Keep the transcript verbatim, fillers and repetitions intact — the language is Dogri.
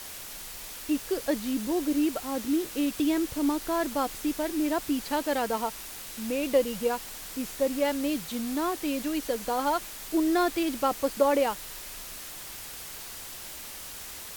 इक अजीबो-गरीब आदमी एटीऐम्म थमां घर बापसी पर मेरा पीछा करा दा हा। में डरी गेआ, इस करियै में जिन्ना तेज होई सकदा हा उन्ना तेज बापस दौड़ेआ।